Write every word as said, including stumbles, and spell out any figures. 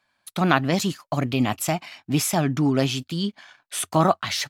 To na dveřích ordinace visel důležitý, skoro až